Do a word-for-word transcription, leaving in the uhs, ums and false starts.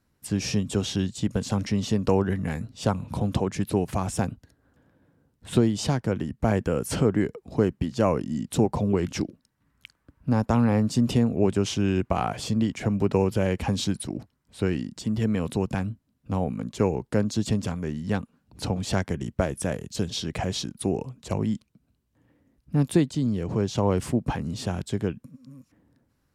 资讯就是基本上均线都仍然向空头去做发散，所以下个礼拜的策略会比较以做空为主。那当然今天我就是把心力全部都在看世足，所以今天没有做单，那我们就跟之前讲的一样，从下个礼拜再正式开始做交易。那最近也会稍微复盘一下这个